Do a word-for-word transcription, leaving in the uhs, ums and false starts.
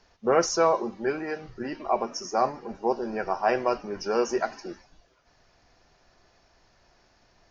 Mercer und Millian blieben aber zusammen und wurden in ihrer Heimat New Jersey aktiv.